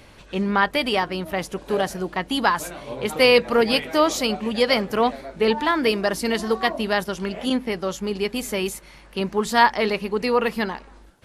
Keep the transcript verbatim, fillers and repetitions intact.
En materia de infraestructuras educativas, este proyecto se incluye dentro del Plan de Inversiones Educativas dos mil quince a dos mil dieciséis que impulsa el Ejecutivo Regional.